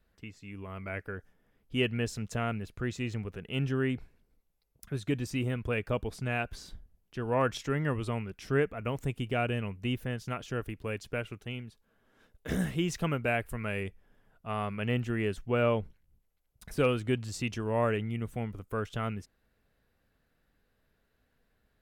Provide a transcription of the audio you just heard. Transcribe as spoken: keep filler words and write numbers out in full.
T C U linebacker. He had missed some time this preseason with an injury. It was good to see him play a couple snaps. Gerard Stringer was on the trip. I don't think he got in on defense. Not sure if he played special teams. He's coming back from a um, an injury as well. So it was good to see Gerard in uniform for the first time this